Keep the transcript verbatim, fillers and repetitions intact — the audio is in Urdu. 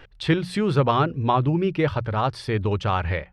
چِھلسیؤ زبان معدومی کے خطرات سے دو چار ہے۔